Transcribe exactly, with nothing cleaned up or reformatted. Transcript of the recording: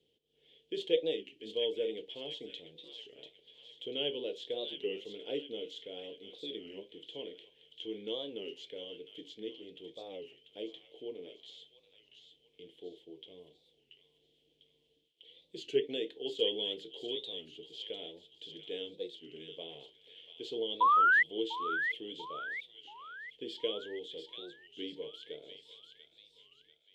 This technique involves adding a passing tone to the scale to enable that scale to go from an eight-note scale, including the octave tonic, to a nine-note scale that fits neatly into a bar of eight quarter notes in four four time. This technique also aligns the chord tones of the scale to the downbeats within the bar. This alignment helps voice leads through the bar. These scales are also called bebop scales.